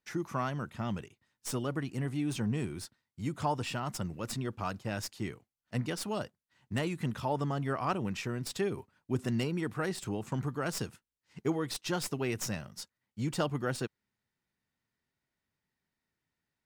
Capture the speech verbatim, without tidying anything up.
True crime or comedy, celebrity interviews or news, you call the shots on what's in your podcast queue. And guess what? Now you can call them on your auto insurance too with the Name Your Price tool from Progressive. It works just the way it sounds. You tell Progressive